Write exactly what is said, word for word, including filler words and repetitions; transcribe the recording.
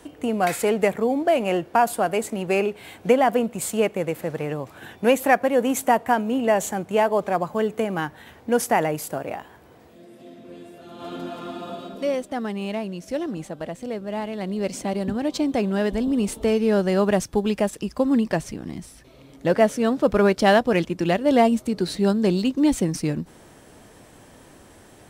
Víctimas el derrumbe en el paso a desnivel de la veintisiete de febrero. Nuestra periodista Camila Santiago trabajó el tema. Nos da la historia. De esta manera inició la misa para celebrar el aniversario número ochenta y nueve del Ministerio de Obras Públicas y Comunicaciones. La ocasión fue aprovechada por el titular de la institución, del Ligme Ascensión,